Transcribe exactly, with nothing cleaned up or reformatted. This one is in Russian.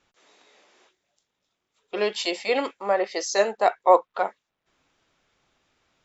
включи фильм малефисента окко